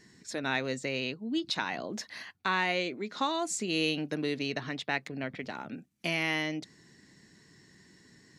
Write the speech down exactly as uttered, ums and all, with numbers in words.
When I was a wee child, I recall seeing the movie The Hunchback of Notre Dame. And